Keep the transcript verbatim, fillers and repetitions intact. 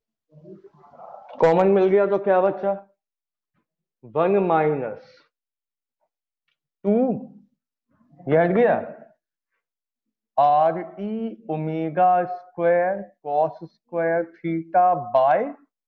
common मिल गया तो क्या बचा, वन माइनस टू, ये हट गया, R E omega square cos square theta by